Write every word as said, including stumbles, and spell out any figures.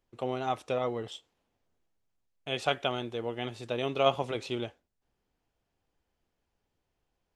como en After Hours. Exactamente, porque necesitaría un trabajo flexible.